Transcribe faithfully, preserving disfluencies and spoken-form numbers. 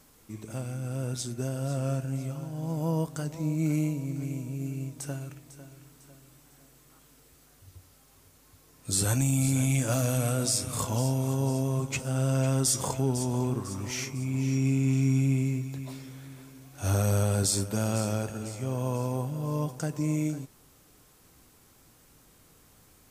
از دریا قدیمی تر، زنی از خاک از خورشید، از دریا قدیم